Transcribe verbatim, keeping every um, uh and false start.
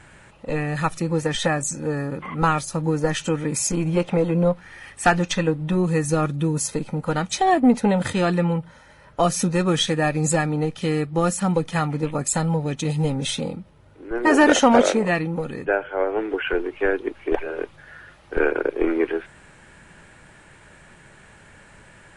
هفته گذشته از مرزها گذشت و رسید یک میلیون و صد و چهل و دو هزار دوز فکر میکنم. چقدر میتونیم خیالمون آسوده باشه در این زمینه که باز هم با کمبود واکسن مواجه نمیشیم؟ نظر شما چیه در این مورد؟ در خبران مشاهده کردیم که انگلیس